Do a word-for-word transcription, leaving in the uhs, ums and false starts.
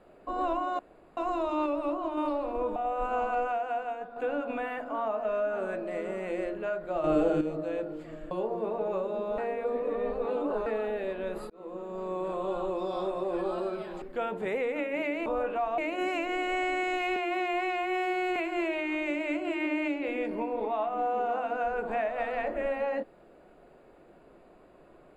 बात में आने लगा ओ रसूल कभी हुआ है